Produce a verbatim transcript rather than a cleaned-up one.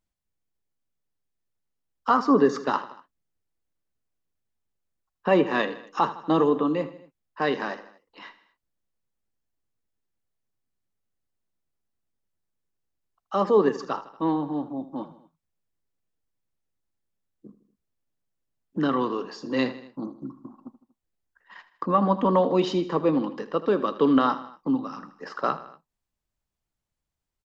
あ、そうですか。はいはい。あ、なるほどね。はいはい。あ、そうですか。うん、うん、うん、うん。なるほどですね。うん、うんうん。熊本の美味しい食べ物って、例えばどんなものがあるんですか？